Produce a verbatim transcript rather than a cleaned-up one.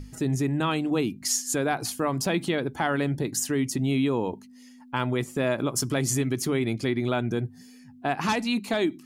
in nine weeks. So that's from Tokyo at the Paralympics through to New York, and with uh, lots of places in between, including London. Uh, how do you cope